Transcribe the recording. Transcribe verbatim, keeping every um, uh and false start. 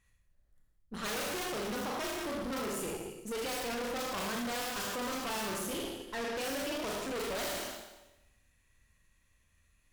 ভাৰতীয় সৈন্যসকল ক্ষুব্ধ হৈছিল যেতিয়া তেওঁলোকৰ কমাণ্ডাৰক আক্ৰমণ কৰা হৈছিল আৰু তেওঁলোকে শত্ৰুৰ ওপৰত